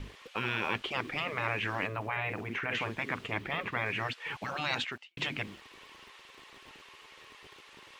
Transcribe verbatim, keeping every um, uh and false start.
uh, a campaign manager in the way that we traditionally think of campaign managers. We're really a strategic